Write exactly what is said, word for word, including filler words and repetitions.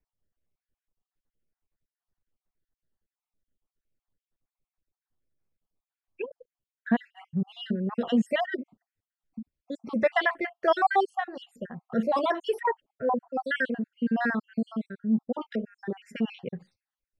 No, o sea, y tú te ganaste toda esa misa. O sea, una misa, o una, una, un culto, como dicen ellos.